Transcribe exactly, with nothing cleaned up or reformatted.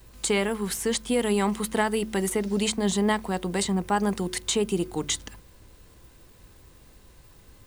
Вчера в същия район пострада и петдесетгодишна жена, която беше нападната от четири кучета.